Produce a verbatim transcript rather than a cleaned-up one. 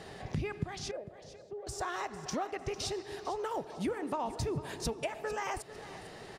Peer pressure, suicide, drug addiction. Oh no, you're involved too. So every last